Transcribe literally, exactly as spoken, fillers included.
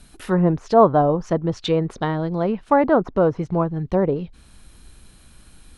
For him still, though, said Miss Jane smilingly, for I don't suppose he's more than thirty.